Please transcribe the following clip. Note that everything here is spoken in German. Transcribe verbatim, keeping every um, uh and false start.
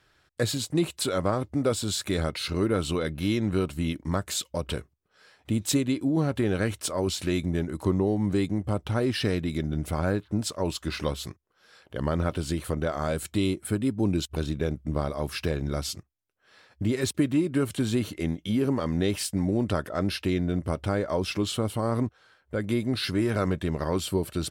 Es ist nicht zu erwarten, dass es Gerhard Schröder so ergehen wird wie Max Otte. Die C D U hat den rechtsauslegenden Ökonomen wegen parteischädigenden Verhaltens ausgeschlossen. Der Mann hatte sich von der AfD für die Bundespräsidentenwahl aufstellen lassen. Die S P D dürfte sich in ihrem am nächsten Montag anstehenden Parteiausschlussverfahren dagegen schwerer mit dem Rauswurf des